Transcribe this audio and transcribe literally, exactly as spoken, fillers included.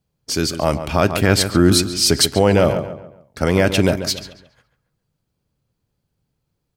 on Podcast Cruise six point oh. Coming at you next.